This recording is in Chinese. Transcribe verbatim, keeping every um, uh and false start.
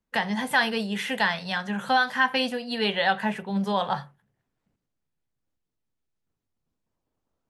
感觉它像一个仪式感一样，就是喝完咖啡就意味着要开始工作了。